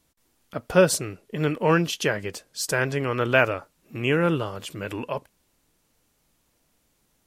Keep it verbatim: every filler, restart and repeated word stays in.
A person in an orange jacket standing on a ladder near a large metal object.